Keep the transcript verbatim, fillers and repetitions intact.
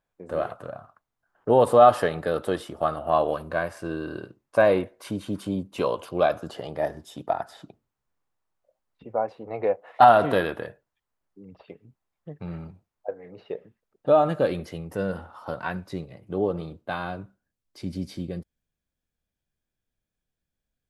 对啊，对啊。如果说要选一个最喜欢的话，我应该是在七七七九出来之前，应该是七八七。七八七那个啊，对对对，引擎，嗯，很明显。对啊，那个引擎真的很安静诶。如果你搭七七七跟